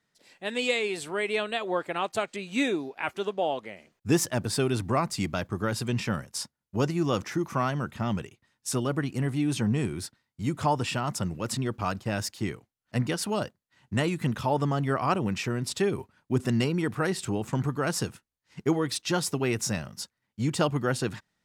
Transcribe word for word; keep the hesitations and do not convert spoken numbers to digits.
and the A's Radio Network, and I'll talk to you after the ball game. This episode is brought to you by Progressive Insurance. Whether you love true crime or comedy, celebrity interviews or news, you call the shots on what's in your podcast queue. And guess what? Now you can call them on your auto insurance too with the Name Your Price tool from Progressive. It works just the way it sounds. You tell Progressive